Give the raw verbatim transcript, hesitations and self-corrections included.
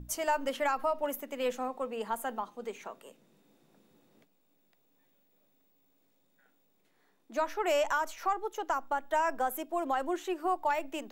ছিলাম দেশের আবহাওয়া পরিস্থিতি নিয়ে সহকর্মী হাসান মাহমুদের সঙ্গে। যশোরে আজ সর্বোচ্চ তাপমাত্রা গাজীপুর ময়মনসিংহ কয়েকদিন